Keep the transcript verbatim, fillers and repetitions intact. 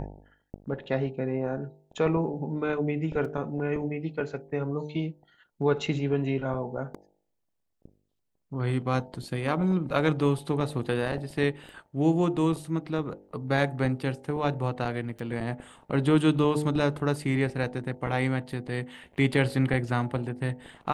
But क्या ही करें यार। चलो, मैं उम्मीद ही करता मैं उम्मीद ही कर सकते हैं हम लोग कि वो अच्छी जीवन जी रहा होगा। वही बात तो सही है। अब मतलब अगर दोस्तों का सोचा जाए, जैसे वो वो दोस्त मतलब बैक बेंचर्स थे, वो आज बहुत आगे निकल गए हैं। और जो जो दोस्त मतलब थोड़ा सीरियस रहते थे, पढ़ाई में अच्छे थे, टीचर्स जिनका एग्जाम्पल देते थे,